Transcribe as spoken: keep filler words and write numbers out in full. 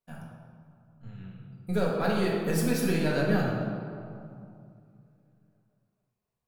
그러니까 만약에 에스비에스로 얘기하자면